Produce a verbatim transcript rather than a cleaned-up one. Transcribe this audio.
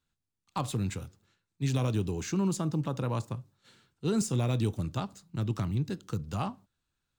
Absolut niciodată. Nici la Radio douăzeci și unu nu s-a întâmplat treaba asta. Însă la Radio Contact, mi-aduc aminte că da,